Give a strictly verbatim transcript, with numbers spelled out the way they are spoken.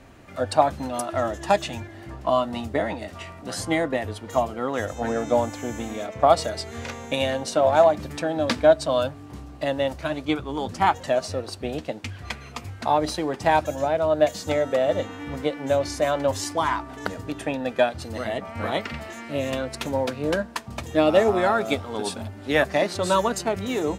are talking on, or touching on the bearing edge, the snare bed as we called it earlier when we were going through the uh, process. And so I like to turn those guts on and then kind of give it a little tap test, so to speak. And obviously we're tapping right on that snare bed and we're getting no sound, no slap yep. between the guts and the right, head, right. right? And let's come over here. Now there we are getting a little uh, bit. Yeah. Okay, so now let's have you